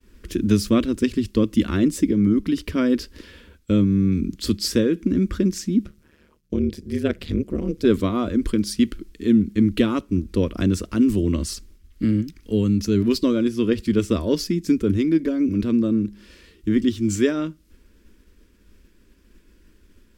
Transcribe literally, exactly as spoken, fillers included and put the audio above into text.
Das war tatsächlich dort die einzige Möglichkeit ähm, zu zelten im Prinzip. Und dieser Campground, der war im Prinzip im, im Garten dort eines Anwohners. Mhm. Und äh, wir wussten auch gar nicht so recht, wie das da aussieht, sind dann hingegangen und haben dann wirklich ein sehr